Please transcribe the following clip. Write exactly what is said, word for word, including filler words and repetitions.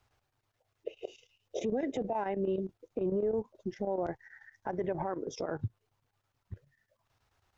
She went to buy me a new controller at the department store.